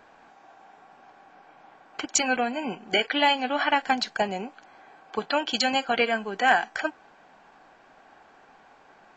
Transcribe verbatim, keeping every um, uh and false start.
특징으로는 넥라인으로 하락한 주가는 보통 기존의 거래량보다 큰